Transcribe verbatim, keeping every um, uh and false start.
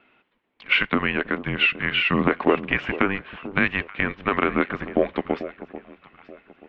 süteményeket és, és lekvárt készíteni, de egyébként nem rendelkezik banktoposzt.